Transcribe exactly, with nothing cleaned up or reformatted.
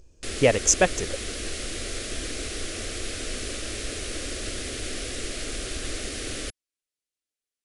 He had expected it.